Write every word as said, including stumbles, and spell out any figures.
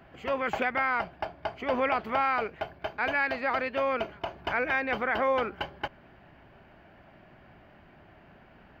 شوفوا الشباب، شوفوا الأطفال الآن يزغردون، الآن يفرحون.